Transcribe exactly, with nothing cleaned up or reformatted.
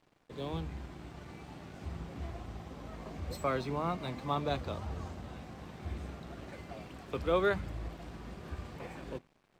Going as far as you want, then come on back up. Flip it over.